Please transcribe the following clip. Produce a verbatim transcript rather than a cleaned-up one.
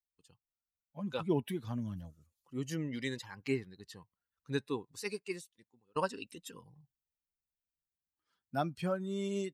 거죠. 아니 그러니까, 그게 어떻게 가능하냐고. 요즘 유리는 잘 안 깨지는데 그렇죠. 근데 또 세게 깨질 수도 있고 뭐 여러 가지가 있겠죠. 남편이